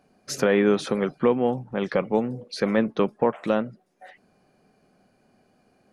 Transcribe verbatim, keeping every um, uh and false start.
Extraídos son el plomo, el carbón, cemento Portland.